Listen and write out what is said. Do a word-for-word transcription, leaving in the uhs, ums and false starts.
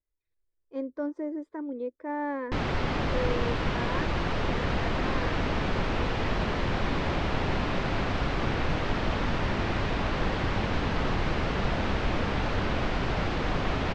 Entonces esta muñeca eh,